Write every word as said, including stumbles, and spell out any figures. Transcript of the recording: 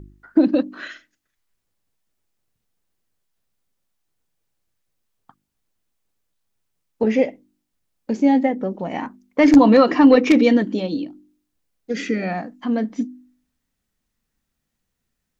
我是我现在在德国呀，但是我没有看过这边的电影，就是他们自